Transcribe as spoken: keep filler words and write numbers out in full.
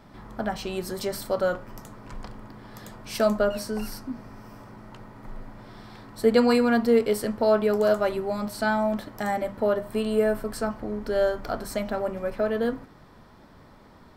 I'd actually use it just for the showing purposes. So then what you want to do is import your wherever you want sound and import a video, for example, the, at the same time when you recorded it.